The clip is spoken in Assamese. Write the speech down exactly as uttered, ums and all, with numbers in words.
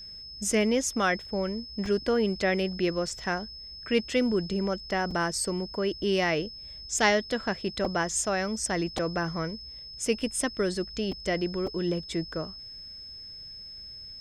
যেনে স্মাৰ্টফোন, দ্ৰুত ইণ্টাৰনেট ব্যৱস্থা, কৃত্ৰিম বুদ্ধিমত্তা বা চমুকৈ এ আই, স্বায়ত্তশাসিত বা স্বয়ংচালিত বাহন, চিকিৎসা প্ৰযুক্তি ইত্যাদিবোৰ উল্লেখযোগ্য।